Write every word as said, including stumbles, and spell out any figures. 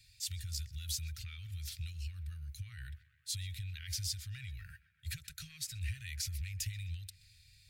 It's because it lives in the cloud with no hardware required, so you can access it from anywhere. You cut the cost and headaches of maintaining multiple